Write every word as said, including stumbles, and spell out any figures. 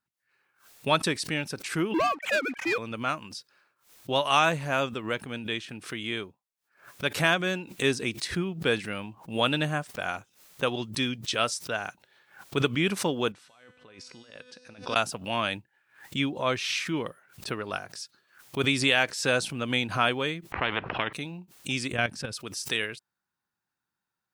Want to experience a true in the mountains? Well, I have the recommendation for you. The cabin is a two-bedroom, one and a half bath that will do just that. With a beautiful wood fireplace lit and a glass of wine, you are sure to relax. With easy access from the main highway, private parking, easy access with stairs,